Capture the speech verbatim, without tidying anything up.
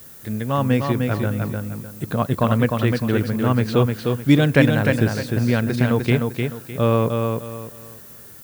Economics, we've done econometrics and development economics. So we run trend analysis and we understand, okay, uh,